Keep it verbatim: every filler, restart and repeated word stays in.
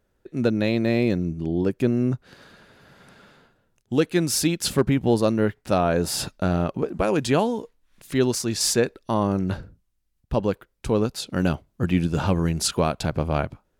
the nay-nay and licking licking seats for people's under thighs. Uh, by the way, do y'all fearlessly sit on public toilets or no? Or do you do the hovering squat type of vibe?